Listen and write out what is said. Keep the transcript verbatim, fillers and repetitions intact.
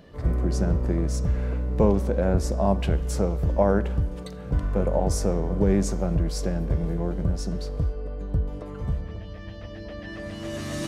and present these both as objects of art, but also ways of understanding the organisms.